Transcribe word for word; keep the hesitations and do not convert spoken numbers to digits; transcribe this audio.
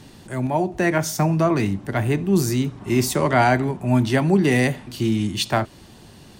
É uma alteração da lei para reduzir esse horário onde a mulher que está